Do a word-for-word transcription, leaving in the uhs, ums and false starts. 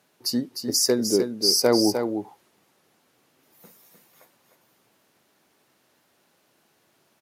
est celle de, de Sawo. Sawo.